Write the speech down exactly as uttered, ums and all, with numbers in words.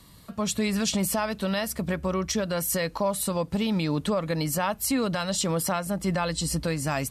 Pošto je izvršni savjet UNESCO preporučio da se Kosovo primi u tu organizaciju, danas ćemo saznati da li će se to i zaista